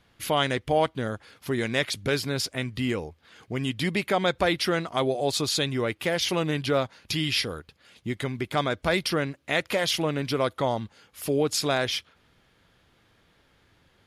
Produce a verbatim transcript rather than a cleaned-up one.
Find a partner for your next business and deal. When you do become a patron, I will also send you a Cashflow Ninja t-shirt. You can become a patron at cashflowninja.com forward slash